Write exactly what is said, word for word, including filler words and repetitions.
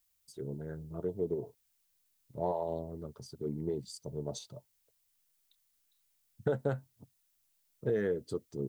ですよね。なるほど。ああ、なんかすごいイメージつかめました。ええ、ちょっと